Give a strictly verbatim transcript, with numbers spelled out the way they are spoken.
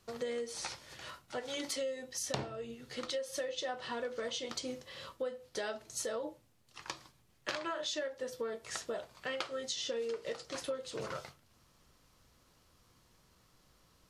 this on YouTube, so you could just search up how to brush your teeth with Dove soap. I'm not sure if this works, but I'm going to show you if this works or not.